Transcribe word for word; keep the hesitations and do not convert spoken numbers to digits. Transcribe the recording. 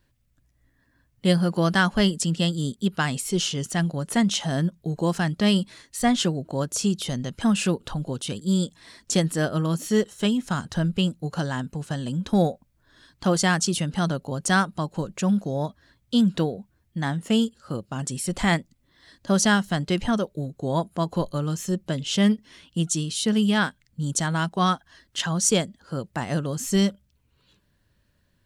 联合国大会今天以一百四十三国赞成、五国反对、三十五国弃权的票数通过决议，谴责俄罗斯非法吞并乌克兰部分领土。投下弃权票的国家包括中国、印度、南非和巴基斯坦。投下反对票的五国包括俄罗斯本身以及叙利亚、尼加拉瓜、朝鲜和白俄罗斯。